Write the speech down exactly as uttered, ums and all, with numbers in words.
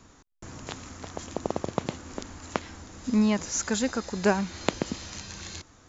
нет скажи ка куда